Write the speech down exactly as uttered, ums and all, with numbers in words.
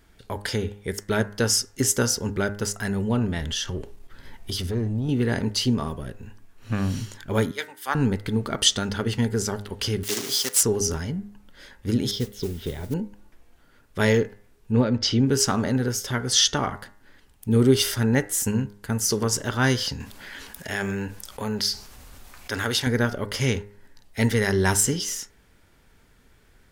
Okay, jetzt bleibt das, ist das und bleibt das eine One-Man-Show. Ich will nie wieder im Team arbeiten. Hm. Aber irgendwann mit genug Abstand habe ich mir gesagt, okay, will ich jetzt so sein? Will ich jetzt so werden? Weil nur im Team bist du am Ende des Tages stark. Nur durch Vernetzen kannst du was erreichen. Ähm, und dann habe ich mir gedacht, okay, entweder lasse ich's